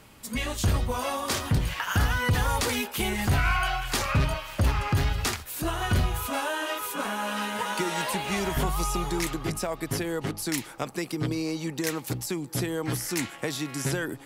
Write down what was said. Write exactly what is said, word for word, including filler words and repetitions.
Mutual, I know we can fly, fly, fly. Girl, you too beautiful for some dude to be talking terrible to. I'm thinking me and you dinner for two, tiramisu as your dessert.